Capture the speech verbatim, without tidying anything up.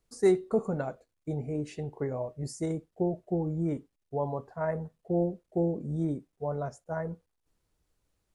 say coconut in Haitian Creole, you say cocoye. One more time, cocoye. One last time.